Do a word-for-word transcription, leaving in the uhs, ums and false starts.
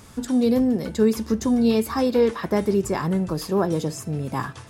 총리는 조이스 부총리의 사의를 받아들이지 않은 것으로 알려졌습니다.